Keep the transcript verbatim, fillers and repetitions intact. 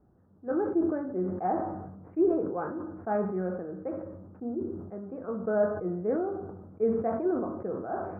Number sequence is S three eight one five zero seven six P and date of birth is zero is second of October